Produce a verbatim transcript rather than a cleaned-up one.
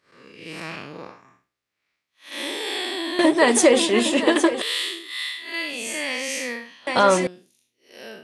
那确实是，确实，嗯。